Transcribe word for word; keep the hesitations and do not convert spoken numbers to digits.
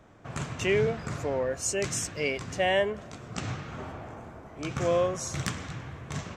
two, four, six, eight, ten equals